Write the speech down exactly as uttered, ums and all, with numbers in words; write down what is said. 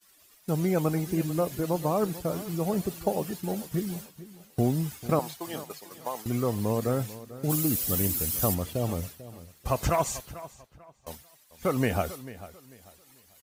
Jag menar inte illa, det var varmt här. Jag har inte tagit någonting. Hon framstod inte som en vanlig lönnmördare och liknade inte en kammartjänare. Patrask! Följ med här.